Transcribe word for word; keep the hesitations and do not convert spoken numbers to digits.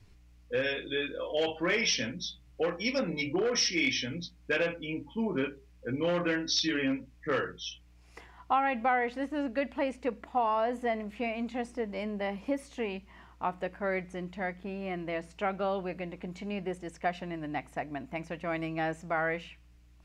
uh, operations or even negotiations that have included uh, northern Syrian Kurds. All right, Baris, this is a good place to pause, and if you're interested in the history of the Kurds in Turkey and their struggle, we're going to continue this discussion in the next segment. Thanks for joining us, Baris.